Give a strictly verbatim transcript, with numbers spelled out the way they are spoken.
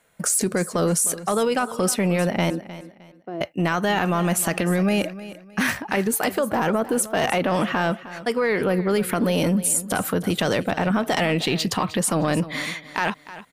super close, although we got closer near the end. But now that I'm on my second roommate, I just I feel bad about this, but I don't have like we're like really friendly and stuff with each other, but I don't have the energy to talk to someone at